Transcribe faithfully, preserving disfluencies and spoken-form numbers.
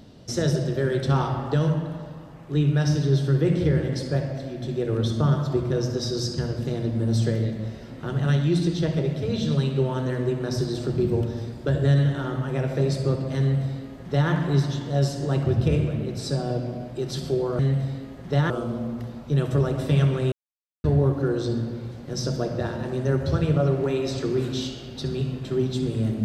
It says at the very top, don't leave messages for Vic here and expect you to get a response, because this is kind of fan administrated. Um, and I used to check it occasionally and go on there and leave messages for people, but then um, I got a Facebook, and that is, as like with Caitlin, it's uh, it's for that, um, you know, for like family, coworkers, and and stuff like that. I mean, there are plenty of other ways to reach to me to reach me, and